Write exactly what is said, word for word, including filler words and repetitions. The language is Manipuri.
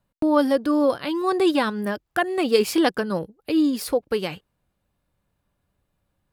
ꯕꯣꯜ ꯑꯗꯨ ꯑꯩꯉꯣꯟꯗ ꯌꯥꯝꯅ ꯀꯟꯅ ꯌꯩꯁꯤꯜꯂꯛꯀꯅꯣ꯫ ꯑꯩ ꯁꯣꯛꯄ ꯌꯥꯏ꯫